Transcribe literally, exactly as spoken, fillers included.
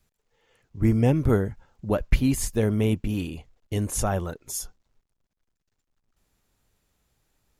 Remember what peace there may be in silence.